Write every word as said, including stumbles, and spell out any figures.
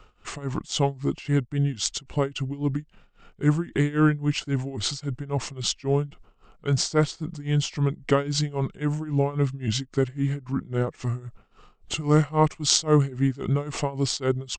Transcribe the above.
favourite song that she had been used to play to Willoughby, every air in which their voices had been oftenest joined, and sat at the instrument gazing on every line of music that he had written out for her, till her heart was so heavy that no farther sadness